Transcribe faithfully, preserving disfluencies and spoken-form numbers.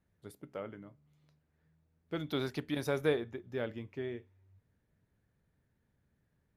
Respetable, ¿no? Pero entonces, ¿qué piensas de, de, de alguien que,